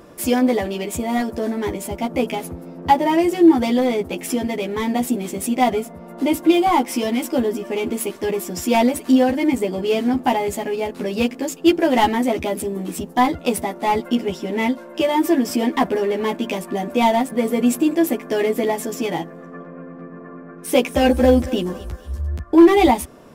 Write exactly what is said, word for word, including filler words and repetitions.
de la Universidad Autónoma de Zacatecas, a través de un modelo de detección de demandas y necesidades, despliega acciones con los diferentes sectores sociales y órdenes de gobierno para desarrollar proyectos y programas de alcance municipal, estatal y regional que dan solución a problemáticas planteadas desde distintos sectores de la sociedad. Sector productivo. Una de las